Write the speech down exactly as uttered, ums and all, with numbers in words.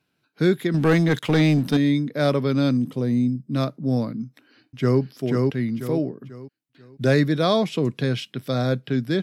Who can bring a clean thing out of an unclean? Not one. Job fourteen four. David also testified to this